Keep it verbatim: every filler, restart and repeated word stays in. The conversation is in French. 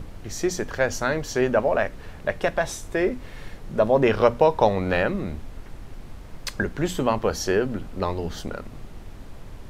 Ici, c'est très simple, c'est d'avoir la, la capacité d'avoir des repas qu'on aime le plus souvent possible dans nos semaines.